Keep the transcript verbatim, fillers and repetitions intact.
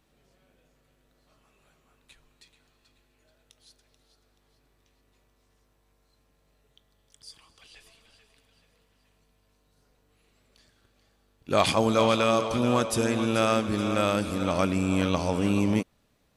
لا حول ولا قوة إلا بالله العلي العظيم.